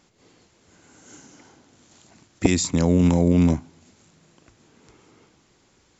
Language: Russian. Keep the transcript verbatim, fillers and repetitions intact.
песня уно уно